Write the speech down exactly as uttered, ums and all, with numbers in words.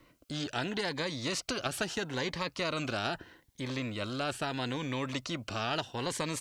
ಈ ಅಂಗಡಿಯಾಗ ಎಷ್ಟು ಅಸಹ್ಯದ್ ಲೈಟ್ ಹಾಕ್ಯಾರಂದ್ರ ಇಲ್ಲಿನ್ ಎಲ್ಲಾ ಸಾಮಾನು ನೋಡ್ಲಿಕ್ಕಿ ಭಾಳ ಹೊಲಸ್ ಅನಸ್ತಾವ.